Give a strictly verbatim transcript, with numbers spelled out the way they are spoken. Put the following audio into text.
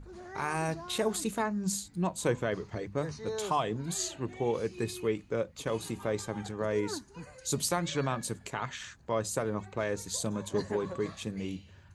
Uh, Chelsea fans, not so favourite paper. The Times reported this week that Chelsea face having to raise substantial amounts of cash by selling off players this summer to avoid breaching the